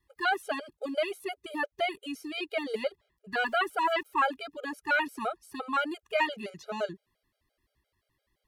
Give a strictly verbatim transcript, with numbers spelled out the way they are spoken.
का सन उन्नैस सए तिहत्तरि ईस्वी के लेल दादा साहेब फाल्के पुरस्कार सँ सम्मानित कयल गेल छल।